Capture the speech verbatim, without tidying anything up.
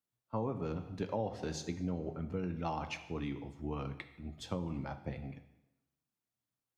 However, the authors ignore a very large body of work in tone mapping.